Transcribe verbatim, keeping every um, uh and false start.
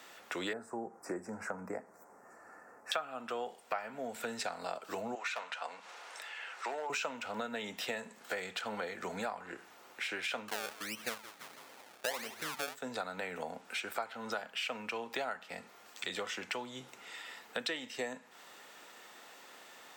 主耶稣洁净圣殿。上上周白木分享了融入圣城，融入圣城的那一天被称为荣耀日，是圣周的第一天。而我们今天分享的内容是发生在圣周第二天，也就是周一。那这一天